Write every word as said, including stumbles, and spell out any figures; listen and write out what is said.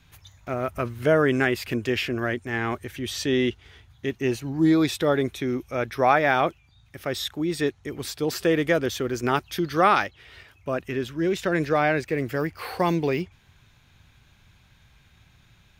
uh, a very nice condition right now. If you see, it is really starting to uh, dry out. If I squeeze it, it will still stay together, so it is not too dry. But it is really starting to dry out. It's getting very crumbly.